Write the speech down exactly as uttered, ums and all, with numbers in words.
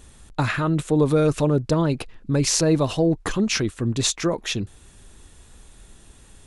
A handful of earth on a dike may save a whole country from destruction.